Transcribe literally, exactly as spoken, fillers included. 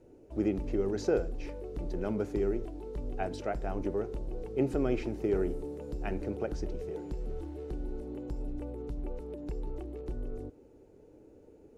within pure research into number theory, abstract algebra, information theory, and complexity theory.